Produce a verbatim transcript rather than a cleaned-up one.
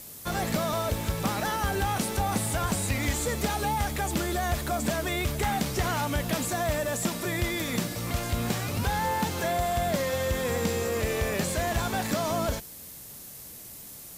Mejor para los dos así. Si te alejas muy lejos de mí, que ya me cansé de sufrir. Vete, será mejor.